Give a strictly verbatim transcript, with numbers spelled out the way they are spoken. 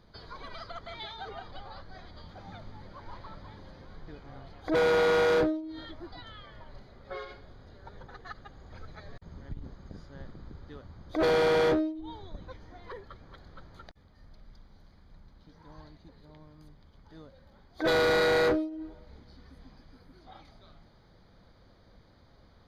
Do it now. Ready, set, do it. Holy crap! Keep going, keep going, do it.